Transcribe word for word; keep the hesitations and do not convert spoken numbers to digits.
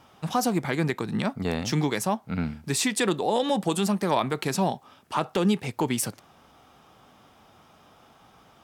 화석이 발견됐거든요. 예. 중국에서. 음. 근데 실제로 너무 보존 상태가 완벽해서 봤더니 배꼽이 있었다.